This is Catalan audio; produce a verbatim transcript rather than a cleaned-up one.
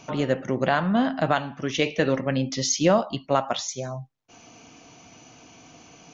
Àrea de programa, avantprojecte d'urbanització i pla parcial.